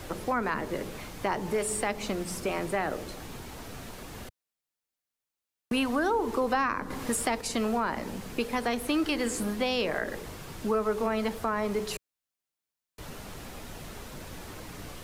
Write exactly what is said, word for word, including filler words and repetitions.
formatted that this section stands out. We will go back to section one because I think it is there where we're going to find the truth.